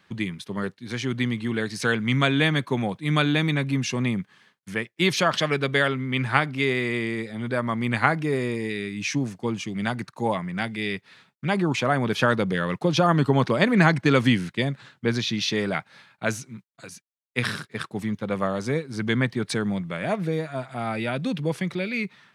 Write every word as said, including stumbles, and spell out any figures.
יהודים, זאת אומרת, זה שיהודים הגיעו לארץ ישראל ממלא מקומות, עם מלא מנהגים שונים, ואי אפשר עכשיו לדבר על מנהג, אני יודע מה, מנהג יישוב כלשהו, מנהג תקוע, מנהג, מנהג ירושלים עוד אפשר לדבר, אבל כל שאר המקומות לא, אין מנהג תל אביב, כן? באיזושהי שאלה. אז, אז איך, איך קובעים את הדבר הזה? זה באמת יוצר מאוד בעיה, והיהדות באופן כללי,